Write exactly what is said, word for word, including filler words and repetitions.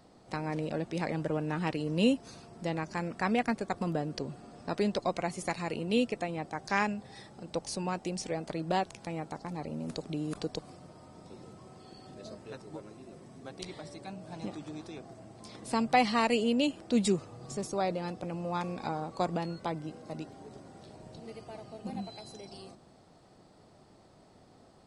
ditangani oleh pihak yang berwenang hari ini dan akan kami akan tetap membantu. Tapi untuk operasi SAR hari ini kita nyatakan untuk semua tim seru yang terlibat kita nyatakan hari ini untuk ditutup. Berarti dipastikan hanya ya. tujuh itu ya Bu? Sampai hari ini tujuh sesuai dengan penemuan uh, korban pagi tadi. Dari para korban hmm. apakah sudah di